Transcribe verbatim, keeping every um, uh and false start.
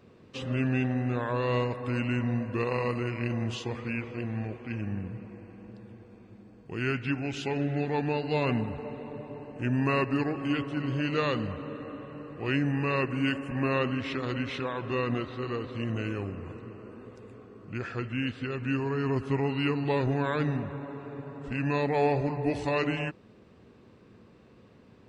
من عاقل بالغ صحيح مقيم. ويجب صوم رمضان إما برؤية الهلال وإما بإكمال شهر شعبان ثلاثين يوما، لحديث أبي هريرة رضي الله عنه فيما رواه البخاري